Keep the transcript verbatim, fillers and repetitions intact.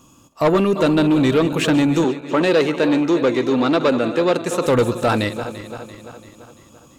ಅವನು ತನ್ನನ್ನು ನಿರಂಕುಶನೆಂದೂ ಹೊಣೆರಹಿತನೆಂದೂ ಬಗೆದು ಮನಬಂದಂತೆ ವರ್ತಿಸತೊಡಗುತ್ತಾನೆ.